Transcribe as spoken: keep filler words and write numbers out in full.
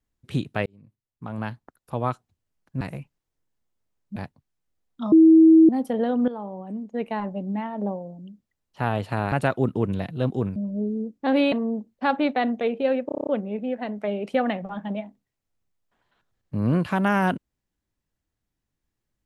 ผิไปมั้งนะเพราะว่าไหนนะอ๋อน่าจะเริ่มร้อนจะกลายเป็นหน้าร้อนใช่ใช่น่าจะอุ่นๆแหละเริ่มอุ่นอืมถ้าพี่ถ้าพี่แพลนไปเที่ยวญี่ปุ่นนี่พี่แพลนไปเที่ยวไหนบ้างคะเนี่ยอืมถ้าหน้า